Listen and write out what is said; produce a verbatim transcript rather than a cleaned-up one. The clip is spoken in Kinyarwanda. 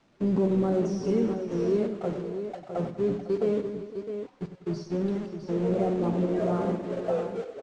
ingoma zivuye avugire ikuzimu zinyuramahanga